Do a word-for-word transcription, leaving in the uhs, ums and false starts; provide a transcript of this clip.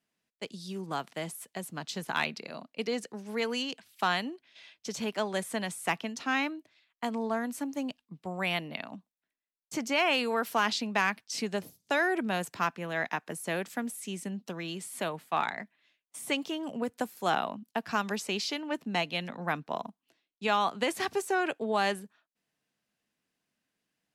that you love this as much as I do. It is really fun to take a listen a second time and learn something brand new. Today, we're flashing back to the third most popular episode from season three so far, Syncing with the Flow, a conversation with Megan Rempel. Y'all, this episode was